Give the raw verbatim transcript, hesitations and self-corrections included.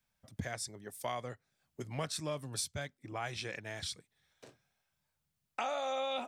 the passing of your father. With much love and respect, Elijah and Ashley. Uh,